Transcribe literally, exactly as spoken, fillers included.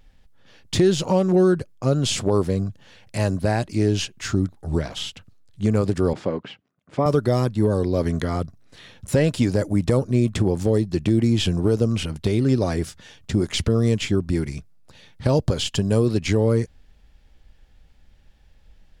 'Tis onward, unswerving, and that is true rest. You know the drill, folks. Father God, you are a loving God. Thank you that we don't need to avoid the duties and rhythms of daily life to experience your beauty. Help us to know the joy